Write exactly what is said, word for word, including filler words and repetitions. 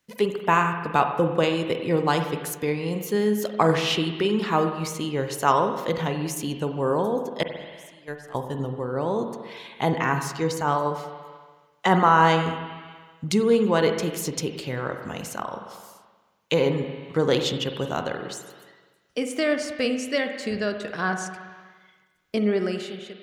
think back about the way that your life experiences are shaping how you see yourself and how you see the world and how you see yourself in the world, and ask yourself, am I doing what it takes to take care of myself in relationship with others? Is there a space there too, though, to ask in relationship